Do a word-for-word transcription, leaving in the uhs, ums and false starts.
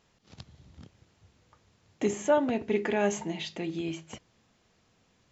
ты самое прекрасное что есть